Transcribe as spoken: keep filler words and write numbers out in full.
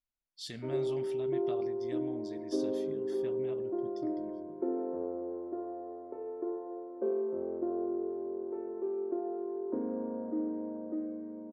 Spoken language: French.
Ses mains enflammées par les diamants et les saphirs fermèrent le petit livre.